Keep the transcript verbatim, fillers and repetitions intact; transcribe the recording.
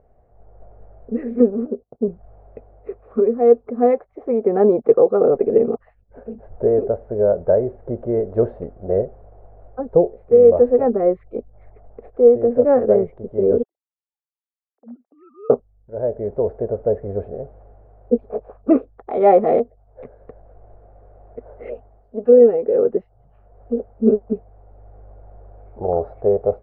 早く、早口すぎて何言ってるか分からなかったけど、今。ステータスが大好き系女子ね。とステータスが大好き。ステータスが大好き系女子。早く言うと、ステータス大好き女子ね。早い早い。聞き取れないから、私。もうステータス